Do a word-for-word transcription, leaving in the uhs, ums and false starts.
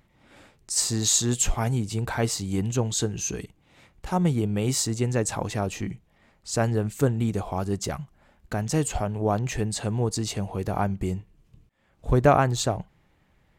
此时船已经开始严重渗水，他们也没时间再吵下去。三人奋力地划着桨，赶在船完全沉没之前回到岸边。回到岸上，